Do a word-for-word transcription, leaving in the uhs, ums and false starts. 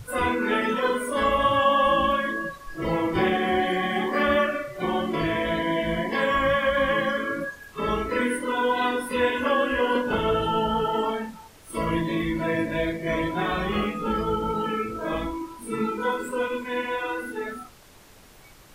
Sangre yo soy, con él, con él, con Cristo al cielo yo voy. Soy libre de pena y culpa, su gozo me hace